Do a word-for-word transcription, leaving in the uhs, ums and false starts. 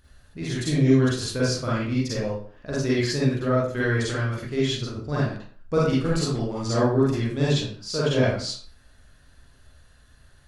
These are too numerous to specify in detail, as they extend throughout the various ramifications of the plant, but the principal ones are worthy of mention, such as